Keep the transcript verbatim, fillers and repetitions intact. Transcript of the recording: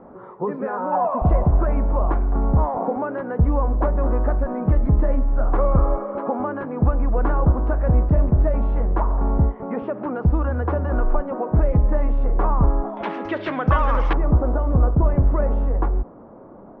Nimeamua kuchase paper, kwa maana najua mkwanja ungekata ningejitaisa, kwa maana ni wengi wanao kutaka ni temptation. Yoshepu na sura na chanda nafanya wa pay attention. Usikiache madanga na sikia mtandaoni unatoa impression.